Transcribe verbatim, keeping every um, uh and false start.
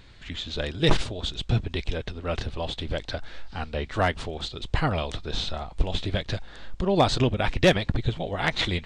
produces a lift force that's perpendicular to the relative velocity vector and a drag force that's parallel to this uh, velocity vector. But all that's a little bit academic, because what we're actually